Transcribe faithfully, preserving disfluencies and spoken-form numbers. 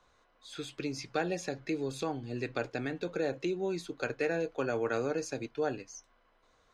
Sus principales activos son el departamento creativo y su cartera de colaboradores habituales.